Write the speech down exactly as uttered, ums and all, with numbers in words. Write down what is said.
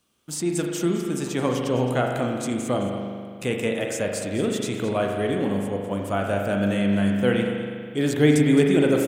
Seeds of Truth. This is your host Joel Craft coming to you from K K X X Studios, Chico Life Radio, one oh four point five F M and A M nine thirty. It is great to be with you. Another